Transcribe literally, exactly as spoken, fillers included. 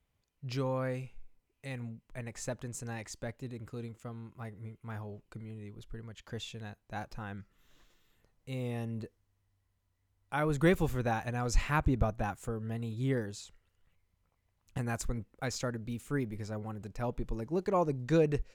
joy and and acceptance than I expected, including from like me, my whole community was pretty much Christian at that time. And I was grateful for that, and I was happy about that for many years. And that's when I started Be Free, because I wanted to tell people, like, look at all the good